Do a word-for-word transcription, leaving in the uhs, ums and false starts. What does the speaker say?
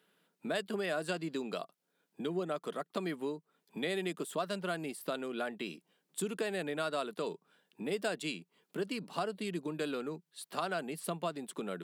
मै तुम्हें आजादी दूंगा, నువ్వు నాకు రక్తం ఇవ్వు, నేను నీకు స్వాతంత్రాన్ని ఇస్తాను లాంటి చురుకైన నినాదాలతో నేతాజీ ప్రతి భారతీయుడి గుండెల్లోనూ స్థానాన్ని సంపాదించుకున్నాడు.